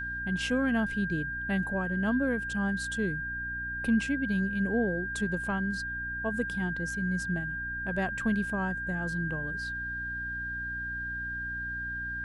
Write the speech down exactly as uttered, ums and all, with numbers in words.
And sure enough he did, and quite a number of times too, contributing in all to the funds of the Countess in this manner, about twenty-five thousand dollars.